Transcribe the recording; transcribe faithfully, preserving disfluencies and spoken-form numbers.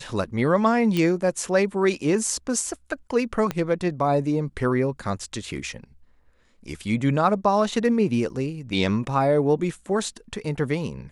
let me remind you that slavery is specifically prohibited by the Imperial Constitution. If you do not abolish it immediately, the Empire will be forced to intervene.